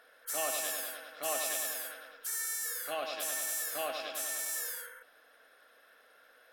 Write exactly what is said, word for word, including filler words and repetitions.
Caution, caution, caution, caution.